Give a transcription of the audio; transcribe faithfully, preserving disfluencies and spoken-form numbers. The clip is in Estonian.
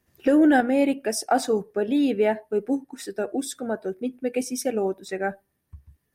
Lõuna-Ameerikas asuv Boliivia võib uhkustada uskumatult mitmekesise loodusega.